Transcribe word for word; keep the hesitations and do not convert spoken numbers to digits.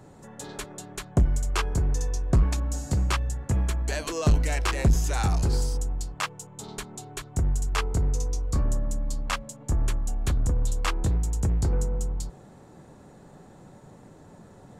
Bevelo got that sauce.